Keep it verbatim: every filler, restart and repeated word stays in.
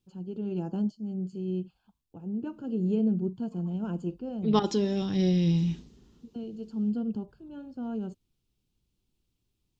자기를 야단치는지 완벽하게 이해는 못 하잖아요, 아직은. 맞아요. 예. 근데 이제 점점 더 크면서 여